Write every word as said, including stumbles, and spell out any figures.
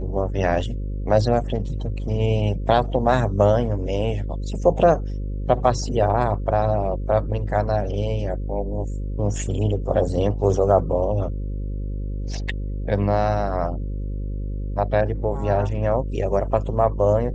uma viagem, mas eu acredito que para tomar banho mesmo, se for para para passear, para para brincar na areia com algum um filho, por exemplo, ou jogar bola, é na, na Praia de Boa Viagem é ok. Agora para tomar banho